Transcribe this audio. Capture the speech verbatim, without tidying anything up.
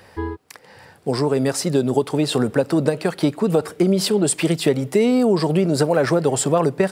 Bonjour et merci de nous retrouver sur le plateau d'Un Cœur qui écoute, votre émission de spiritualité. Aujourd'hui, nous avons la joie de recevoir le Père